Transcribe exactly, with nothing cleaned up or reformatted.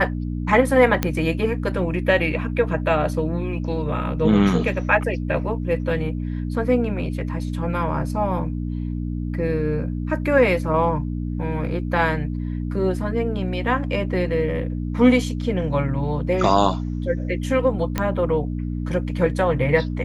아, 담임선생님한테 이제 얘기했거든. 우리 딸이 학교 갔다 와서 울고 막 너무 음, 충격에 빠져 있다고. 그랬더니 선생님이 이제 다시 전화 와서 그 학교에서 어 일단 그 선생님이랑 애들을 분리시키는 걸로 내일 아, 절대 출근 못 하도록 그렇게 결정을 내렸대.